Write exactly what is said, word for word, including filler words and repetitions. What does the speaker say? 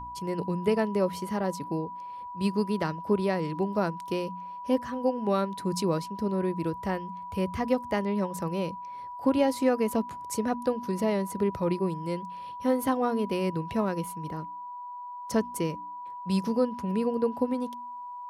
씨는 온데간데 없이 사라지고 미국이 남코리아, 일본과 함께 핵 항공모함 조지 워싱턴호를 비롯한 대타격단을 형성해 코리아 수역에서 북침 합동 군사연습을 벌이고 있는 현 상황에 대해 논평하겠습니다. 첫째, 미국은 북미 공동 커뮤니케이션